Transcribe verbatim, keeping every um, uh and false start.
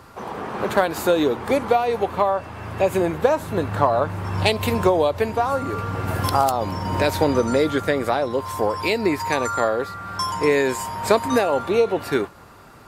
I'm trying to sell you a good, valuable car that's an investment car and can go up in value. Um, that's one of the major things I look for in these kind of cars, is something that will be able to